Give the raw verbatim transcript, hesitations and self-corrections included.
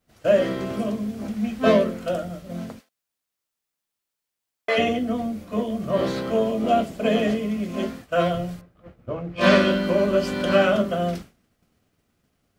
Bello mi porta e non conosco la fretta, non cerco la strada